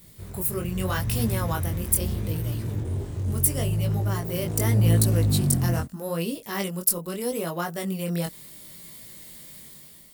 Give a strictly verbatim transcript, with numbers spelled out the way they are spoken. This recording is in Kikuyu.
Bũrũri-inĩ wa Kenya wathanĩte ihinda iraihu. Mũtigaire mũgathe Daniel Toroitich arap Moi arĩ mũtongoria ũrĩa wathanire mĩaka